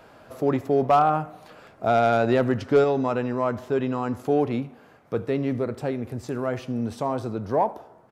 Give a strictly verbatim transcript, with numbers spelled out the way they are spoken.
forty-four bar. Uh, the average girl might only ride thirty-nine, forty, but then you've got to take into consideration the size of the drop.